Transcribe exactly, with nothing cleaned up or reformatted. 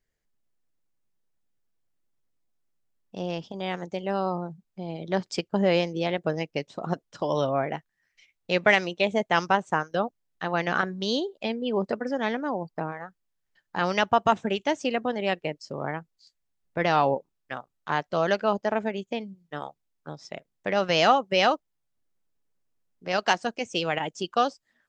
Eh, generalmente los, eh, los chicos de hoy en día le ponen ketchup a todo, ¿verdad? Y para mí que se están pasando, ah, bueno, a mí en mi gusto personal no me gusta, ¿verdad? A una papa frita sí le pondría ketchup, ¿verdad? Pero a- no, a todo lo que vos te referiste, no, no sé. Pero veo, veo, veo casos que sí, ¿verdad? Chicos